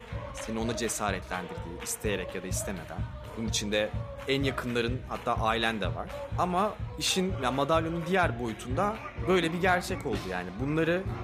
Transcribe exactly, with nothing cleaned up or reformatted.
seni ona cesaretlendirdiği, isteyerek ya da istemeden. Bunun içinde en yakınların, hatta ailen de var. Ama işin, yani madalyonun diğer boyutunda böyle bir gerçek oldu yani. Bunları